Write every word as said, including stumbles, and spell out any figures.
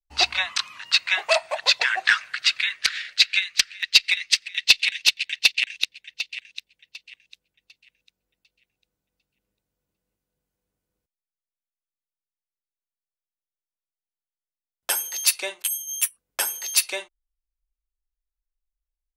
Chicken, chicken.